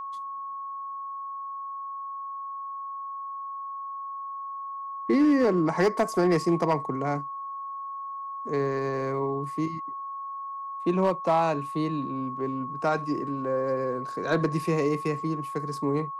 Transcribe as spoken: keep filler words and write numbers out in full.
في الحاجات بتاعت اسماعيل ياسين طبعا كلها. آه، وفي في اللي هو بتاع الفيل ال- بتاع دي ال- الخ- العلبة دي فيها ايه، فيها فيل مش فاكر اسمه ايه.